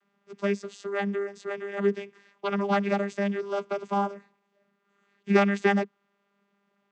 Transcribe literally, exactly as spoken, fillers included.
The place of surrender and surrendering everything. Well, number one, you gotta understand you're loved by the Father. You gotta understand that